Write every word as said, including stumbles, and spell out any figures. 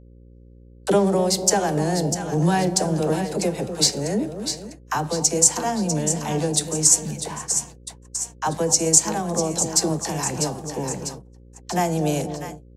그러므로 십자가는 무마할 정도로 예쁘게 베푸시는 아버지의 사랑임을 알려주고 있습니다. 아버지의 사랑으로 덮지 못할 악이 없고 하나님의